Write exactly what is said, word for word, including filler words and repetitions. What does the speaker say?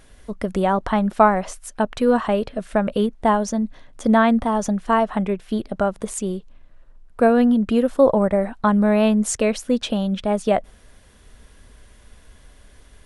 of the alpine forests up to a height of from eight thousand to nine thousand five hundred feet above the sea, growing in beautiful order on moraines scarcely changed as yet.